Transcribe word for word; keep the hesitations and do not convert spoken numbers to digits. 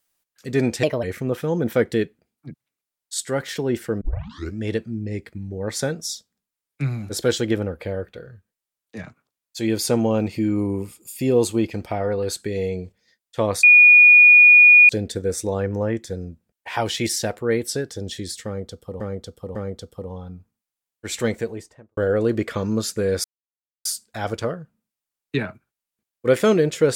it didn't take away from the film. In fact, it structurally for me, it made it make more sense, mm. especially given her character. Yeah. So you have someone who feels weak and powerless being tossed into this limelight, and how she separates it, and she's trying to put on, trying to put trying to put on her strength, at least temporarily, becomes this avatar. Yeah. What I found interesting